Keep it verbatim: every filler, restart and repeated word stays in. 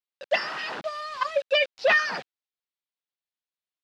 I get shot!